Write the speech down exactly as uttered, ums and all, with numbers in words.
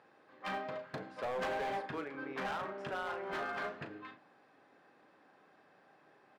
Something's pulling me outside.